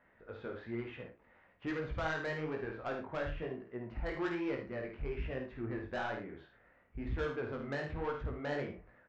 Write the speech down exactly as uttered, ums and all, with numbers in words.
Association. You've inspired many with his unquestioned integrity and dedication to his values. He served as a mentor to many